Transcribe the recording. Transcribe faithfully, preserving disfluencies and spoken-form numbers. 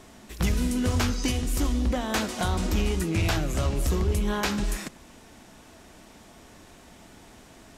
những lúc tiếng súng đã tạm yên nghe dòng suối han.